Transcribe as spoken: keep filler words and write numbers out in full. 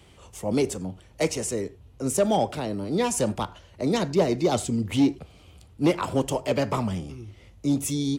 from it no e che say nsema o kan no nya sempa enya de idea asumdwe ne ahoto ebeba man nti